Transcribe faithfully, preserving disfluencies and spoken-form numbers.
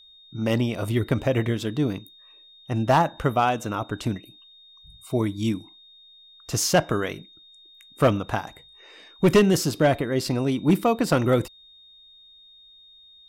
many of your competitors are doing. And that provides an opportunity for you to separate from the pack. Within This Is Bracket Racing Elite, we focus on growth